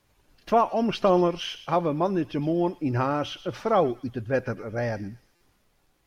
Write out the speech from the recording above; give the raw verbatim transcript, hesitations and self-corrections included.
Twa omstanners hawwe moandeitemoarn yn Harns in frou út it wetter rêden.